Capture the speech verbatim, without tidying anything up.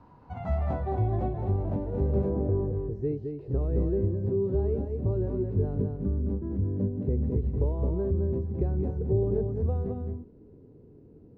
Sich knäulen zu reizvollem Klang, keck sich formend, ganz ohne Zwang.